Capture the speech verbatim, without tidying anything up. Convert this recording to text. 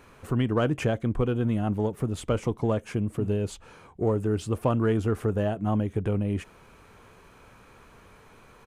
for me to write a check and put it in the envelope for the special collection for this, or there's the fundraiser for that, and I'll make a donation.